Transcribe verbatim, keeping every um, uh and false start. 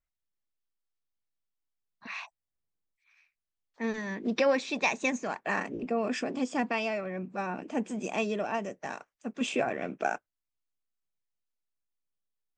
嗯，你给我虚假线索了。你跟我说他下班要有人帮，他自己按一楼按得到，他不需要人帮。